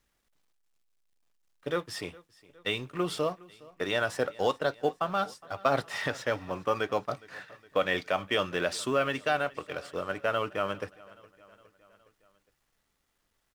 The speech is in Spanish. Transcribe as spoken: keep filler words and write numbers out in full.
Creo que sí. E incluso querían hacer otra copa más, aparte, o sea, un montón de copas, con el campeón de la Sudamericana, porque la Sudamericana últimamente